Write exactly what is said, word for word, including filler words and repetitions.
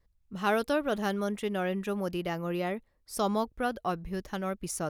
ভাৰতৰ প্ৰধানমন্ত্ৰী নৰেন্দ্ৰ মোদী ডাঙৰীয়াৰ চমকপ্ৰদ অভ্যুত্থানৰ পিছত